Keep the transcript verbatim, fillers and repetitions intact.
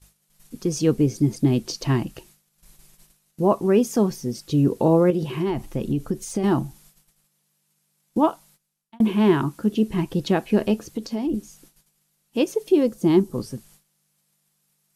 does your business need to take? What resources do you already have that you could sell? What and how could you package up your expertise? Here's a few examples of